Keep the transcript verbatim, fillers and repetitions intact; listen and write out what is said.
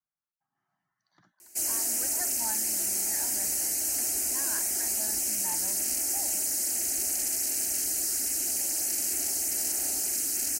I would have won the Junior Olympics if not for those medal